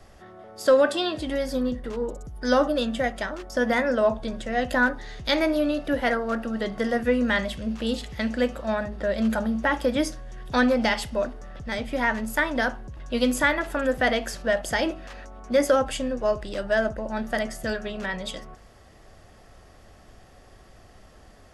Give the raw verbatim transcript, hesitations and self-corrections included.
So what you need to do is you need to log in into your account. So then logged into your account, and then you need to head over to the delivery management page and click on the incoming packages on your dashboard. Now if you haven't signed up, you can sign up from the FedEx website. This option will be available on FedEx Delivery Manager.